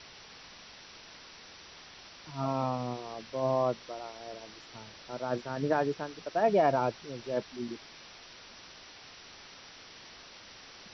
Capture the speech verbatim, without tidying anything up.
हाँ, बहुत बड़ा है राजस्थान, और राजधानी राजस्थान की पता है क्या है? राज जयपुर।